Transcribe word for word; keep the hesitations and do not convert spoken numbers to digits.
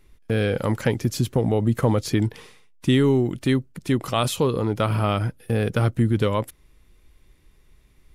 øh, omkring det tidspunkt, hvor vi kommer til. Det er jo, det er jo, det er jo græsrødderne, der har, øh, der har bygget det op.